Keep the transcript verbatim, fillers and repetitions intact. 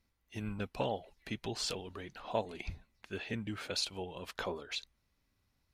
In Nepal, people celebrate Holi, the Hindu festival of colors.